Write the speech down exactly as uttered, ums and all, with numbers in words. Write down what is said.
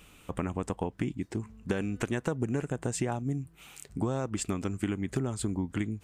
gak pernah fotokopi gitu. Dan ternyata bener kata si Amin, gue habis nonton film itu langsung googling